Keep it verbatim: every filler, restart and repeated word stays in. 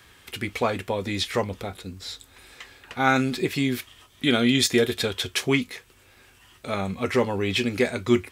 to be played by these drummer patterns. And if you've you know used the editor to tweak um, a drummer region and get a good